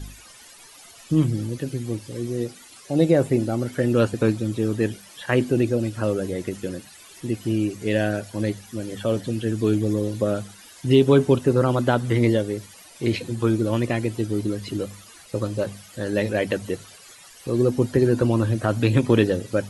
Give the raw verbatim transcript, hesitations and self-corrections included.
হুম হুম, এটা ঠিক বলছো। এই যে অনেকে আছে, কিন্তু আমার ফ্রেন্ডও আছে কয়েকজন, যে ওদের সাহিত্য দেখে অনেক ভালো লাগে এক একজনের। দেখি এরা অনেক মানে শরৎচন্দ্রের বইগুলো বা যে বই পড়তে ধরো আমার দাঁত ভেঙে যাবে, এই সব বইগুলো অনেক আগের যে বইগুলো ছিল তখনকার রাইটারদের, ওগুলো পড়তে গেলে তো মনে হয় দাঁত ভেঙে পড়ে যাবে, বাট